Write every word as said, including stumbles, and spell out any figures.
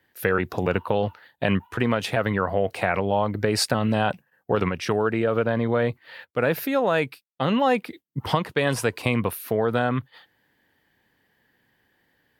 very political, and pretty much having your whole catalog based on that, or the majority of it anyway. But I feel like, unlike punk bands that came before them,